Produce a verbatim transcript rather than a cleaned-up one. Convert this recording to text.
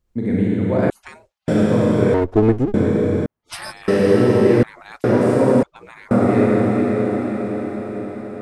جميل. هو كوميدي